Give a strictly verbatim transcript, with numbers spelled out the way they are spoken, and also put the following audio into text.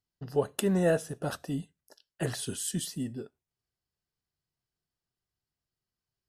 On voit qu'Énéas est parti, elle se suicide.